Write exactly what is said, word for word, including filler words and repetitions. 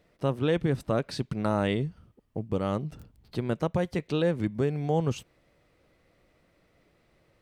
Τα βλέπει αυτά, ξυπνάει ο Μπραντ και μετά πάει και κλέβει, μπαίνει μόνος του.